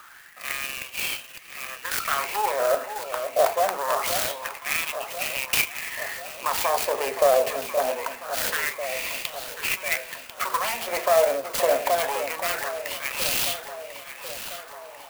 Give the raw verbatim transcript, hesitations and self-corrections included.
this time here, at Denver, my South seventy-five Infinity. For the nine seventy-five and ten Infinity,